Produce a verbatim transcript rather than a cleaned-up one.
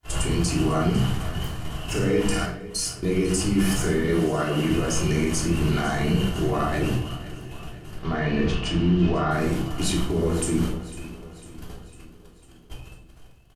twenty-one, three times negative three y equals negative nine y minus two y is equal to